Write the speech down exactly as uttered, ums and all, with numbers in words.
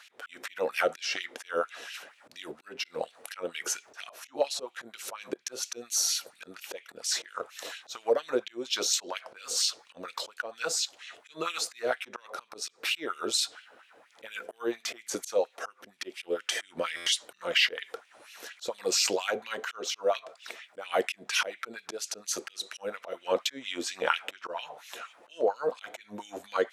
if you don't have the shape there, the original kind of makes it tough. You also can define the distance and the thickness here. So what I'm going to do is just select this. I'm going to click on this. You'll notice the AccuDraw compass appears and it orientates itself perpendicular to my, my shape. So I'm going to slide my cursor up. Now I can type in a distance at this point if I want to using AccuDraw, or I can move my